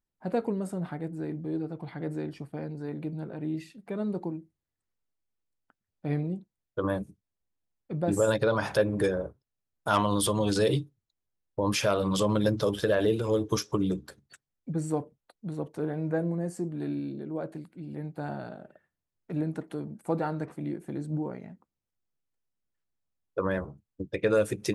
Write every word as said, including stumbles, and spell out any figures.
هتاكل مثلا حاجات زي البيض، هتاكل حاجات زي الشوفان، زي الجبنة القريش، الكلام ده كله. فاهمني؟ تمام. يبقى انا بس كده محتاج اعمل نظام غذائي وامشي على النظام اللي انت قلت لي عليه اللي هو البوش بول ليج. بالظبط بالظبط، لان ده المناسب لل- للوقت اللي انت اللي انت بت- فاضي عندك في اليو- في الاسبوع يعني. تمام، انت كده في